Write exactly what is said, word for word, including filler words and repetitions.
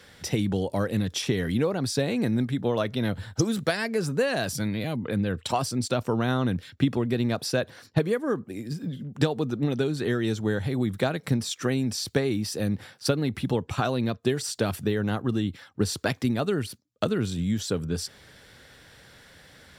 table are in a chair. You know what I'm saying? And then people are like, you know, whose bag is this? And yeah, and they're tossing stuff around and people are getting upset. Have you ever dealt with one of those areas where, hey, we've got a constrained space and suddenly people are piling up their stuff. They are not really respecting others, others' use of this?